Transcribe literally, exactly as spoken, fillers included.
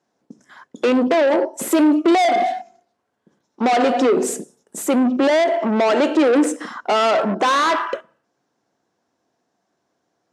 into simpler molecules, simpler molecules uh, that